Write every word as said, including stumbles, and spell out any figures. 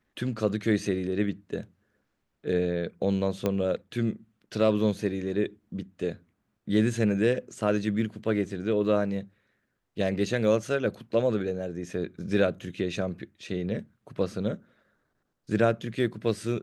Tüm Kadıköy serileri bitti. Ee, ondan sonra tüm Trabzon serileri bitti. Yedi senede sadece bir kupa getirdi. O da hani yani geçen Galatasaray'la kutlamadı bile neredeyse Ziraat Türkiye şampiyon şeyini, kupasını. Ziraat Türkiye Kupası